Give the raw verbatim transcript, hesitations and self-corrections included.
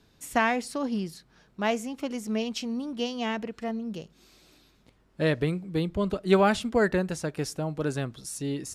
Sar sorriso. Mas, infelizmente, ninguém abre para ninguém. É, bem, bem pontual. E eu acho importante essa questão, por exemplo, se,